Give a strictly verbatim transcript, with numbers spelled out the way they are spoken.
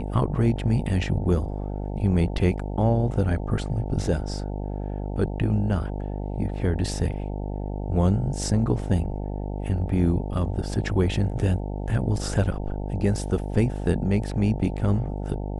outrage me as you will. You may take all that I personally possess, but do not you care to say one single thing in view of the situation that that will set up against the faith that makes me become the